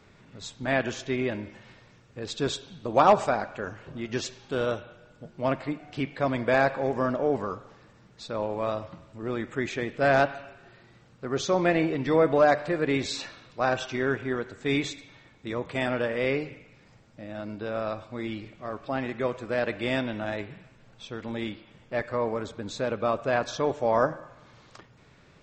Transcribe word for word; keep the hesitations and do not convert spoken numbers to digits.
this majesty, and it's just the wow factor. You just uh, want to keep, keep coming back over and over. So uh, we really appreciate that. There were so many enjoyable activities last year here at the feast, the O Canada A, and uh, we are planning to go to that again, and I certainly echo what has been said about that so far.